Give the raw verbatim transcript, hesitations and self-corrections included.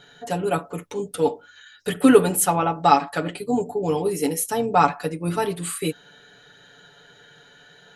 Allora a quel punto per quello pensavo alla barca, perché comunque uno così se ne sta in barca, ti puoi fare i tuffe